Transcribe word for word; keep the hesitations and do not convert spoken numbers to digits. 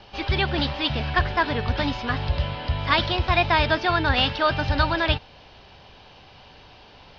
出力について深く探ることにします。再建された江戸城の影響とその後の歴